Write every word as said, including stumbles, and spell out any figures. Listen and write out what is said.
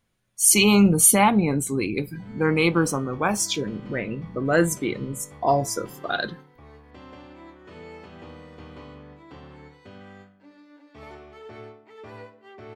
Seeing the Samians leave, their neighbors on the western wing, the Lesbians, also fled.